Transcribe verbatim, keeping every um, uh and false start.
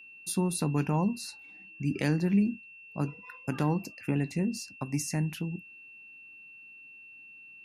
Also subadults, the elderly or adult relatives of the central